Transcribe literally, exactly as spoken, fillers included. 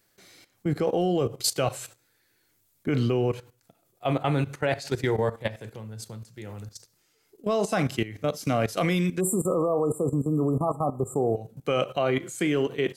We've got all the stuff. Good Lord. I'm I'm impressed with your work ethic on this one, to be honest. Well, thank you. That's nice. I mean, this is a railway station jingle we have had before, but I feel it's